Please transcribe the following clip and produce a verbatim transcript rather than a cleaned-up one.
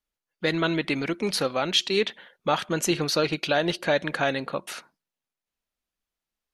Wenn man mit dem Rücken zur Wand steht, macht man sich um solche Kleinigkeiten keinen Kopf.